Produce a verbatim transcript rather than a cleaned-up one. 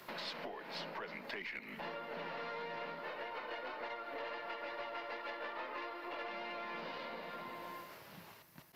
Sports presentation.